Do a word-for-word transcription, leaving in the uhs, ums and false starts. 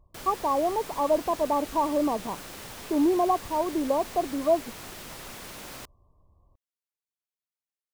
हा कायमच आवडता पदार्थ आहे माझा. तुम्ही मला खाऊ दिलं तर दिवस